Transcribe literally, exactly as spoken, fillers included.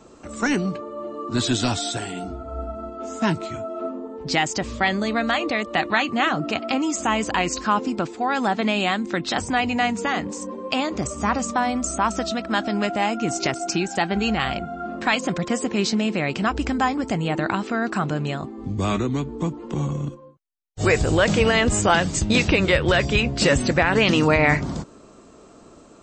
Friend, this is us saying thank you. Just a friendly reminder that right now, get any size iced coffee before eleven a.m. for just ninety-nine cents. And a satisfying sausage McMuffin with egg is just two seventy-nine. Price and participation may vary. Cannot be combined with any other offer or combo meal. Ba-da-ba-ba-ba. With the Lucky Land Slots, you can get lucky just about anywhere.